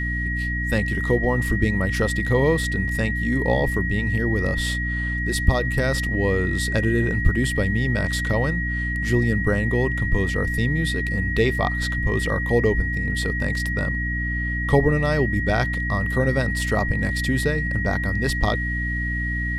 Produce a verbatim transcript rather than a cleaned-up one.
Thank you to Coborn for being my trusty co-host, and thank you all for being here with us. This podcast was edited and produced by me, Max Cohen. Julian Brandgold composed our theme music, and Dave Fox composed our cold open theme, so thanks to them. Coborn and I will be back on Current Events dropping next Tuesday, and back on this podcast.